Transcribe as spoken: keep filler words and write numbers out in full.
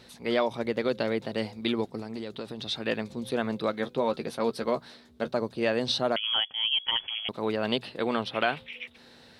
Gehiago jakiteko eta baita ere Bilboko langile autodefentsa sarearen funtzionamentua gertuagotik ezagutzeko bertako kidea den Sara daukagu jadanik. Egunon, Sara.